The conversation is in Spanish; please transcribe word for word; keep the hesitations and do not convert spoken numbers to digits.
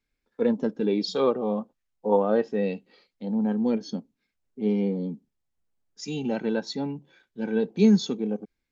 frente al televisor o, o a veces en un almuerzo. Eh, sí, la relación, la rela- pienso que la